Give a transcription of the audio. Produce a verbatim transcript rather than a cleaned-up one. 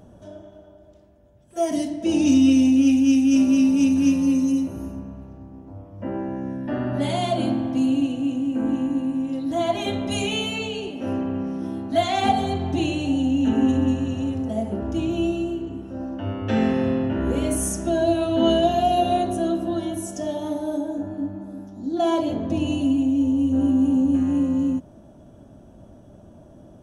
Let it be. Let it be. Let it be. Let it be. Let it be. Whisper words of wisdom. Let it be.